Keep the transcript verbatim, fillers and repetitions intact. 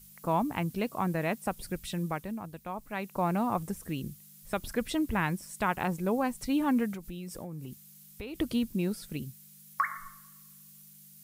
com and click on the red subscription button on the top right corner of the screen. Subscription plans start as low as three hundred rupees only. Pay to keep news free.